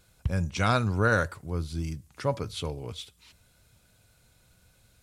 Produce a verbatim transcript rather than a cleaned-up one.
and John Rarick was the trumpet soloist.